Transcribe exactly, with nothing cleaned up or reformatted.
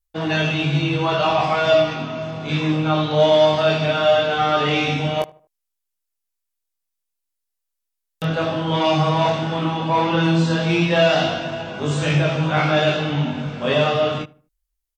به والأرحام إن الله كان عليكم اتقوا الله وقولوا قولا سديدا يصلح لكم أعمالكم ويغفر